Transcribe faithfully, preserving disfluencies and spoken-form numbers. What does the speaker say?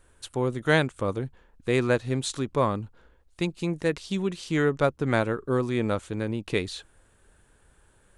As for the grandfather, they let him sleep on, thinking that he would hear about the matter early enough in any case.